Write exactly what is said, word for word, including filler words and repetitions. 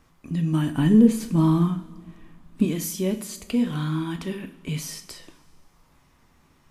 Nimm mal alles wahr, wie es jetzt gerade ist.